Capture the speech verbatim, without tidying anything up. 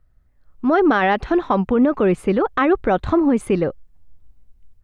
মই মাৰাথন সম্পূৰ্ণ কৰিছিলোঁ আৰু প্ৰথম হৈছিলোঁ।